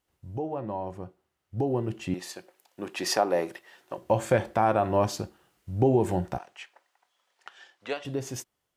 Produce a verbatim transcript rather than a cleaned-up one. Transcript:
boa nova, boa notícia, notícia alegre. Então, ofertar a nossa boa vontade. Diante desses